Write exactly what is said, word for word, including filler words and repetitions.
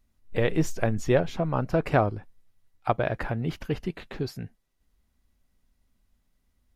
Er ist ein sehr charmanter Kerl, aber er kann nicht richtig küssen.